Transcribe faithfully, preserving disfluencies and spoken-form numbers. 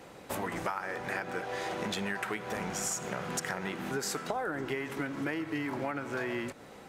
before you buy it and have the engineer tweak things. You know, it's kind of neat. The supplier engagement may be one of the